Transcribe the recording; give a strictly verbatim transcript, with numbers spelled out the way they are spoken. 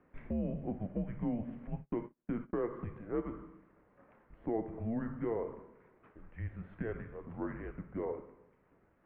full of the Holy Ghost looked up steadfastly to heaven, saw the glory of God, and Jesus standing on the right hand of God.